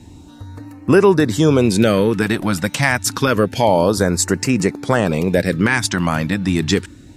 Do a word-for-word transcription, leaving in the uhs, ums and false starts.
Little did humans know that it was the cat's clever paws and strategic planning that had masterminded the Egyptians.